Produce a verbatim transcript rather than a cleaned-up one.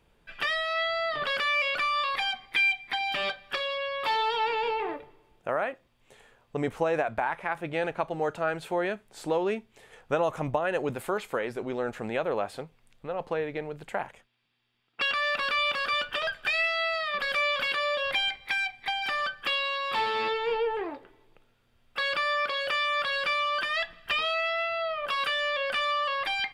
All right? Let me play that back half again a couple more times for you, slowly. Then I'll combine it with the first phrase that we learned from the other lesson, and then I'll play it again with the track.